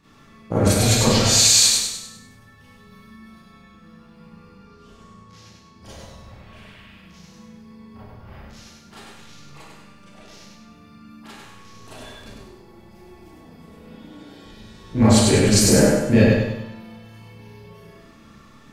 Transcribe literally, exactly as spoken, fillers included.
Para las tres cosas. Más bien, bien.